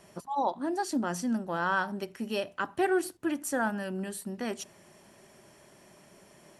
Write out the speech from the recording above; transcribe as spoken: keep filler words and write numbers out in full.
그래서 한 잔씩 마시는 거야. 근데 그게 아페롤 스프리츠라는 음료수인데